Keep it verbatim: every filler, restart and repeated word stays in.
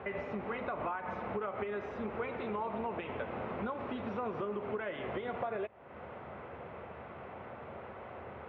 É de cinquenta watts por apenas cinquenta e nove reais e noventa centavos. Não fique zanzando por aí, venha para a